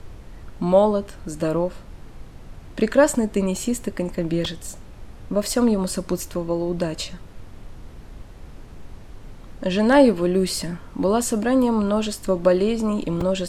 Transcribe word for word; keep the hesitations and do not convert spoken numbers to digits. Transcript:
Молод, здоров. Прекрасный теннисист и конькобежец. Во всем ему сопутствовала удача. Жена его, Люся, была собранием множества болезней и множества